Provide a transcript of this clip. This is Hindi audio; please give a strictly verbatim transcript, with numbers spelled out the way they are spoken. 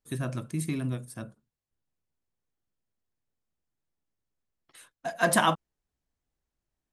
के साथ लगती है, श्रीलंका के साथ। अ- अच्छा आप